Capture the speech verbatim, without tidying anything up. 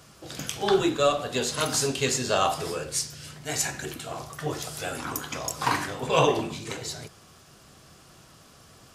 All we got are just hugs and kisses afterwards. That's a good dog. Oh, it's a very good dog. Oh, yes.